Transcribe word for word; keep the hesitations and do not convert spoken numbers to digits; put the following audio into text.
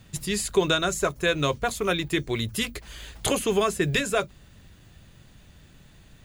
La justice condamna certaines personnalités politiques, trop souvent c'est désaccord